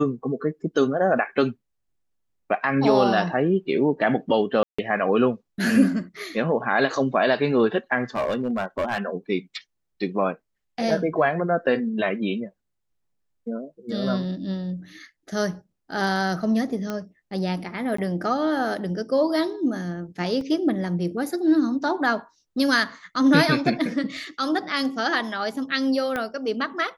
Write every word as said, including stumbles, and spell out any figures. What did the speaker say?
có một cái cái tương nó rất là đặc trưng, và ăn vô là Ồ. thấy kiểu cả một bầu trời Hà Nội luôn. Ừ. Kiểu Hồ Hải là không phải là cái người thích ăn phở, nhưng mà phở Hà Nội thì tuyệt vời. Ê, Cái cái quán đó nó tên là gì nhỉ? Nhớ nhớ lắm. ừm, ừm. Thôi, ờ, không nhớ thì thôi. Là già cả rồi, đừng có đừng có cố gắng mà phải khiến mình làm việc quá sức, nó không tốt đâu. Nhưng mà ông nói ông thích ông thích ăn phở Hà Nội, xong ăn vô rồi có bị mắc mát